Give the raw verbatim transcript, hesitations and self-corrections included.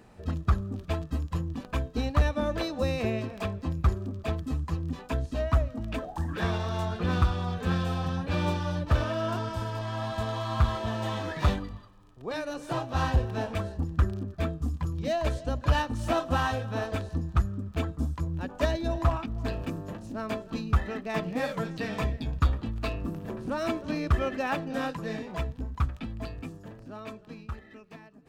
in everywhere. Say, no, no, no, no, no. We're the survivors. Yes, the black survivors. I tell you what, some people got everything. Some people got nothing. Some people got